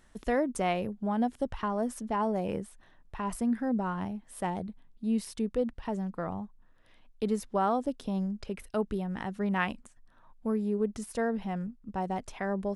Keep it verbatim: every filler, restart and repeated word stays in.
The third day, one of the palace valets, passing her by, said, "You stupid peasant girl, it is well the king takes opium every night, or you would disturb him by that terrible